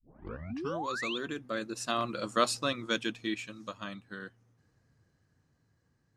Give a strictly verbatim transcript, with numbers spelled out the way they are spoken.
True was alerted by the sound of rustling vegetation behind her.